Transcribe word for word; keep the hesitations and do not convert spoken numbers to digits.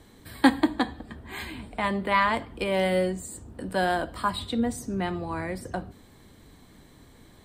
And that is the posthumous memoirs of